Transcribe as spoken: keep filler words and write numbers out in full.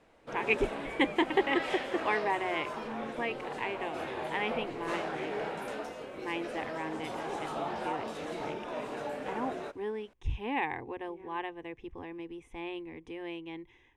Talk again. Or Reddit. Like, I don't know. And I think my, like, mindset around it has been too. It's just like, I don't really care what a lot of other people are maybe saying or doing. And